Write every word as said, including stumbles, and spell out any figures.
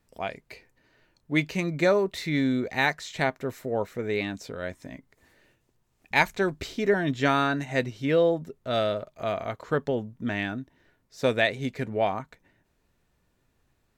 like. We can go to Acts chapter four for the answer, I think. After Peter and John had healed a, a, a crippled man so that he could walk,